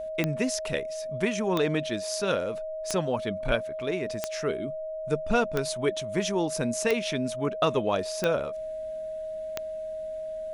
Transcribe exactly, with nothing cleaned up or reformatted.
In this case, visual images serve, somewhat imperfectly it is true, the purpose which visual sensations would otherwise serve.